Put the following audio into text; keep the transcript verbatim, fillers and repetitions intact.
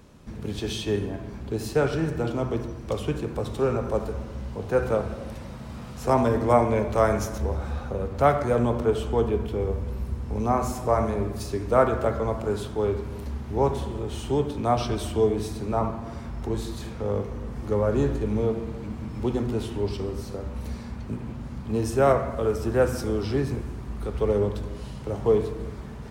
причащения. То есть вся жизнь должна быть, по сути, построена под вот это самое главное таинство. Так ли оно происходит у нас с вами, всегда ли так оно происходит? Вот суд нашей совести нам пусть э, говорит, и мы будем прислушиваться. Нельзя разделять свою жизнь, которая вот проходит